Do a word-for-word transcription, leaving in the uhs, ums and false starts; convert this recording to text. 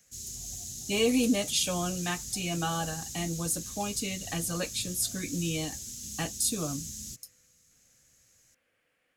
There he met Sean MacDiarmada and was appointed as election scrutineer at Tuam.